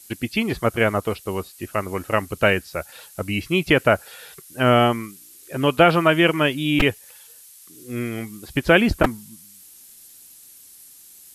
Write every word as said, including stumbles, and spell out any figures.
джи пи ти, несмотря на то, что вот Стефан Вольфрам пытается объяснить это. Но даже, наверное, и специалистам